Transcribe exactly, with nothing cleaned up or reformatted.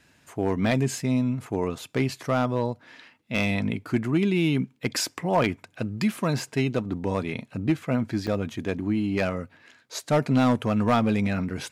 for medicine, for space travel, and it could really exploit a different state of the body, a different physiology that we are starting now to unraveling and understand.